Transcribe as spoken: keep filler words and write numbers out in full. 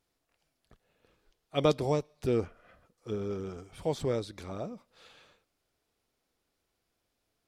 À ma droite, euh, Françoise Grard,